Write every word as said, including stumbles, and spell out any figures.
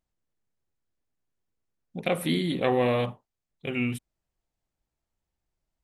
لا، في هو